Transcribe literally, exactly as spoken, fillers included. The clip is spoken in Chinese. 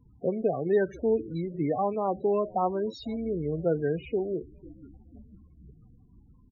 本表列出以里奥纳多·达文西命名的人事物。